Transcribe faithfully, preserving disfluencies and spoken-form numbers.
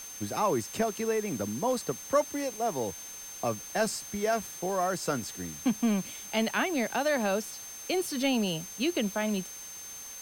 who's always calculating the most appropriate level of S P F for our sunscreen. And I'm your other host, Insta Jamie. You can find me